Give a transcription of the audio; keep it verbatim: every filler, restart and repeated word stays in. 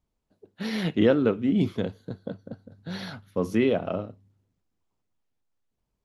يالّا بينا. فظيع آه.